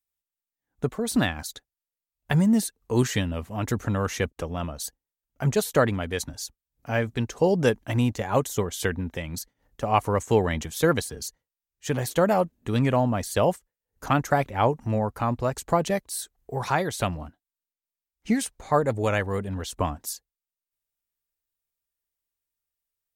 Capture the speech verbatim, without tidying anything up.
The person asked, "I'm in this ocean of entrepreneurship dilemmas. I'm just starting my business. I've been told that I need to outsource certain things to offer a full range of services. Should I start out doing it all myself, contract out more complex projects, or hire someone?" Here's part of what I wrote in response.